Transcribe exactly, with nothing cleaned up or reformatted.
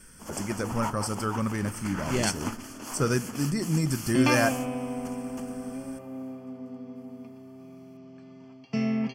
to get that point across that they're going to be in a feud, obviously. Yeah. So they, they didn't need to do that.